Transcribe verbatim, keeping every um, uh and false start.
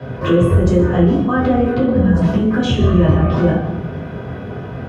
के सज्जद अली और डायरेक्टर नवाजुद्दीन का शुक्रिया अदा किया।